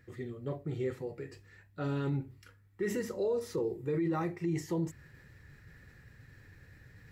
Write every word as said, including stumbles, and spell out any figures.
you know, knocked me here for a bit. Um, this is also very likely something